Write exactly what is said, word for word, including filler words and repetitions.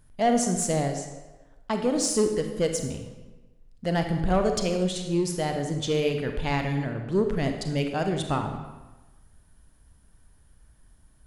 Edison says, I get a suit that fits me. Then I compel the tailors to use that as a jig or pattern or blueprint to make others bomb.